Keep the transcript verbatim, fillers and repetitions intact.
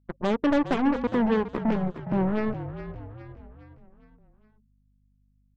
với cái lối sống và cái tư duy của mình nhiều hơn.